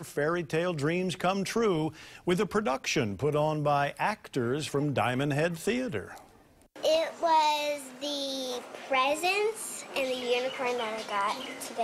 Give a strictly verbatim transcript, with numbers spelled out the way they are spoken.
Fairy tale dreams come true with a production put on by actors from Diamond Head Theater. It was the presents and the unicorn that I got today.